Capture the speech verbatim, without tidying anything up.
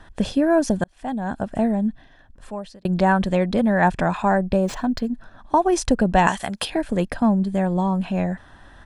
The heroes of the Fena of Erin, before sitting down to their dinner after a hard day's hunting, always took a bath and carefully combed their long hair.